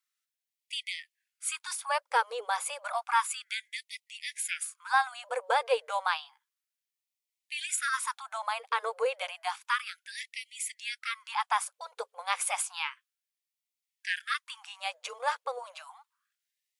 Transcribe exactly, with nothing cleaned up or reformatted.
Tidak, situs web kami masih beroperasi dan dapat diakses melalui berbagai domain. Pilih salah satu domain Anoboy dari daftar yang telah kami sediakan di atas untuk mengaksesnya. Karena tingginya jumlah pengunjung,